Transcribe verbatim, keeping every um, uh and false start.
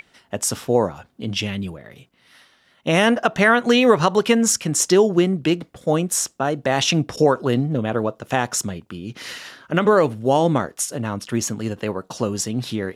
at Sephora in January. And apparently, Republicans can still win big points by bashing Portland, no matter what the facts might be. A number of Walmarts announced recently that they were closing here